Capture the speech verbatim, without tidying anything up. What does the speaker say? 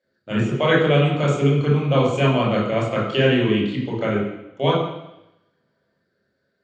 Dar mi se pare că la Newcastle încă nu-mi dau seama dacă asta chiar e o echipă care poate